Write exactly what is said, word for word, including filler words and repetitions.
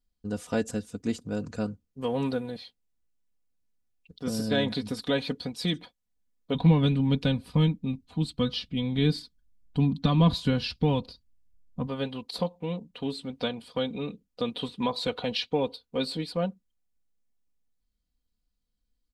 in der Freizeit verglichen werden kann. Warum denn nicht? Das ist ja eigentlich Ähm, das gleiche Prinzip. Weil guck mal, wenn du mit deinen Freunden Fußball spielen gehst, du, da machst du ja Sport. Aber wenn du zocken tust mit deinen Freunden, dann tust, machst du ja keinen Sport. Weißt du, wie ich es meine?